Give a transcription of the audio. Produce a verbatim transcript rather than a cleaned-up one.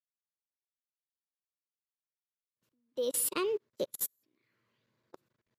this and this.